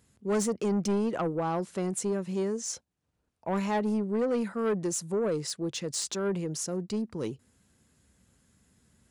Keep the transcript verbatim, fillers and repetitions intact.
Was it indeed a wild fancy of his? Or had he really heard this voice which had stirred him so deeply?